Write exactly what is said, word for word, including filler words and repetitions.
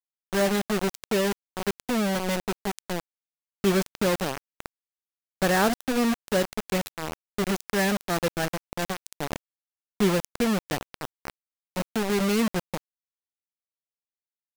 Whether he was killed or returned the mental picture, he was killed off. But Absalom said to Joshua, to his grandfather by his mother's side, he was king of that place, and he remained with him.